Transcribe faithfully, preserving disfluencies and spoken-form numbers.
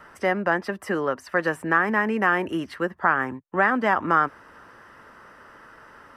stem bunch of tulips for just nine ninety-nine each with Prime. Round out Mom.